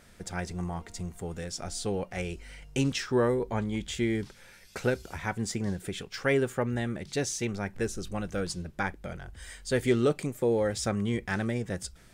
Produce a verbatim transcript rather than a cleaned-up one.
advertising and marketing for this. I saw a intro on YouTube clip. I haven't seen an official trailer from them. It just seems like this is one of those in the back burner. So if you're looking for some new anime that's